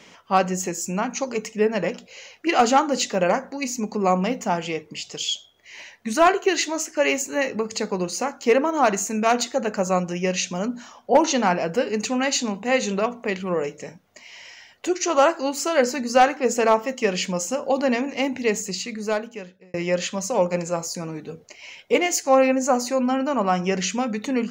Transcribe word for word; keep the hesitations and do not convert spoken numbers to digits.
hadisesinden çok etkilenerek bir ajanda çıkararak bu ismi kullanmayı tercih etmiştir. Güzellik yarışması kariyesine bakacak olursak, Keriman Halis'in Belçika'da kazandığı yarışmanın orijinal adı International Pageant of Popularity. Türkçe olarak Uluslararası Güzellik ve Zelafet Yarışması o dönemin en prestijli güzellik yarışması organizasyonuydu. En eski organizasyonlarından olan yarışma bütün ülkeler